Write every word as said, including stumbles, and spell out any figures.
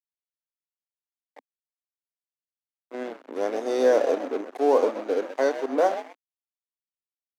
إمم، يعني هي ال القوة ال الحياة كلّها